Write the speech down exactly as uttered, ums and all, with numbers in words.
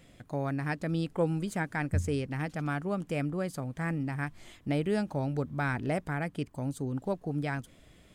ก่อนนะคะจะมีกรมวิชาการเกษตรนะคะจะมาร่วมแจมด้วยสองท่านนะคะในเรื่องของบทบาทและภารกิจของศูนย์ควบคุมยาง